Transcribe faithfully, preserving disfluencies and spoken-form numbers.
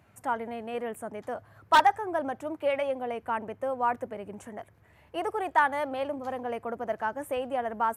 ஸ்டாலினை நேரில் சந்தித்து பதக்கங்கள் மற்றும் கேடயங்களை காண்பித்து வாழ்த்து பெறுகின்றனர். இது குறித்தான மேலும் விவரங்களை கொடுப்பதற்காக செய்தியாளர் பாஸ்